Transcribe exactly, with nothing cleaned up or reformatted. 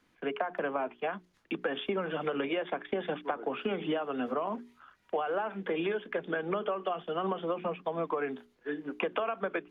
ειδικά κρεβάτια, υπερσύγχρονης τεχνολογίας αξίας επτακόσιες χιλιάδες ευρώ, που αλλάζουν τελείως η καθημερινότητα όλων των ασθενών μας εδώ στο νοσοκομείο Κορίνθου. Και τώρα με